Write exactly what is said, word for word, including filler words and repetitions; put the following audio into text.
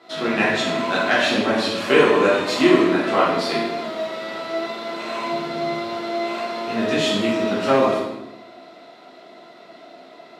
Screen action that actually makes you feel that it's you in that driving seat. In addition, you can control it.